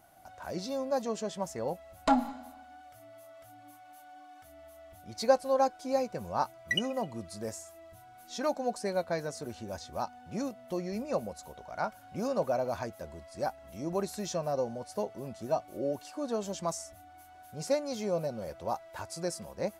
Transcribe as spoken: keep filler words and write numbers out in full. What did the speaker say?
対人運が上昇しますよ。いちがつのラッキーアイテムは竜のグッズです。白く木星が開座する東は竜という意味を持つことから、竜の柄が入ったグッズや竜彫り水晶などを持つと運気が大きく上昇します。にせんにじゅうよねんの干支は辰ですので、